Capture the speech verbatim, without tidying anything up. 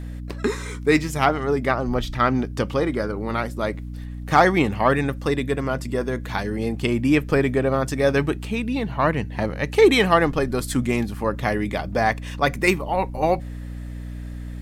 they just haven't really gotten much time to play together. When I like Kyrie and Harden have played a good amount together. Kyrie and K D have played a good amount together, but K D and Harden haven't. K D and Harden played those two games before Kyrie got back. Like they've all all